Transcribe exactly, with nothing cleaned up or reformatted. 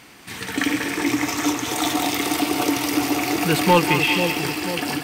The small fish.